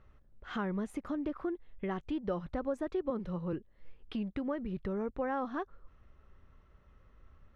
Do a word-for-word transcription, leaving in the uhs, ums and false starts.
ফাৰ্মাচীখন দেখোন ৰাতি দহটা বজাতেই বন্ধ হ'ল, কিন্তু মই ভিতৰৰ পৰা অহা